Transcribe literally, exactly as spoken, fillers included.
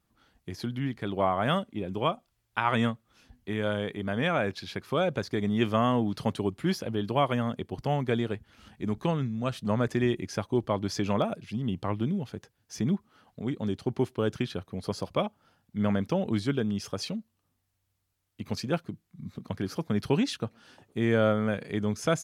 Et celui qui a le droit à rien, il a le droit à rien. Et, euh, et ma mère, elle, chaque fois, parce qu'elle gagnait vingt ou trente euros de plus, elle avait le droit à rien. Et pourtant, on galérait. Et donc, quand moi, je suis devant ma télé et que Sarko parle de ces gens-là, je me dis, mais il parle de nous, en fait. C'est nous. Oui, on est trop pauvres pour être riches, c'est-à-dire qu'on ne s'en sort pas. Mais en même temps, aux yeux de l'administration, ils considèrent que, qu'en quelque sorte, qu'on est trop riches, quoi. Et, euh, et donc ça,